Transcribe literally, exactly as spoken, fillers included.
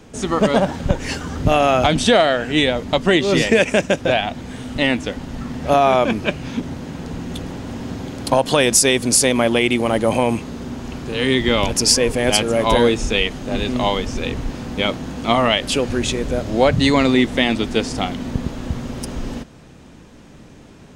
Super, uh, I'm sure he appreciates that answer. Um, I'll play it safe and say my lady when I go home. There you go. That's a safe answer That's right there. That's always safe. That is mm-hmm. always safe. Yep. All right. She'll appreciate that. What do you want to leave fans with this time?